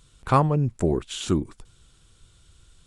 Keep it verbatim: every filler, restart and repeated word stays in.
Common forsooth.